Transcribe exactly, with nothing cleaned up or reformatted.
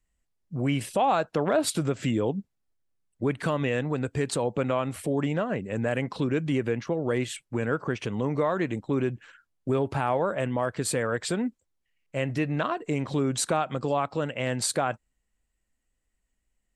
we thought the rest of the field would come in when the pits opened on forty-nine, and that included the eventual race winner, Christian Lundgaard. It included Will Power and Marcus Ericsson, and did not include Scott McLaughlin and Scott